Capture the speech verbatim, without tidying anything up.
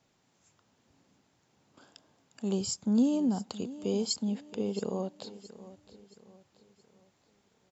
листни на три песни вперед